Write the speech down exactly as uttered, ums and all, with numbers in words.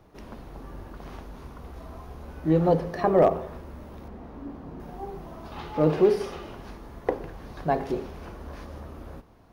remote camera, Bluetooth connecting.